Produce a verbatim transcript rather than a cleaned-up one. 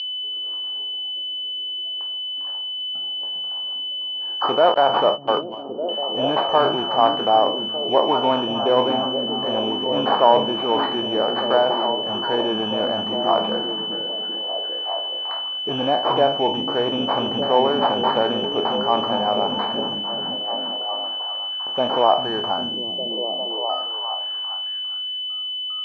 So that wraps up part one. In this part we talked about what we're going to be building, and we've installed Visual Studio Express and created a new empty project. In the next step we'll be creating some controllers and starting to put some content out on the screen. Thanks a lot for your time.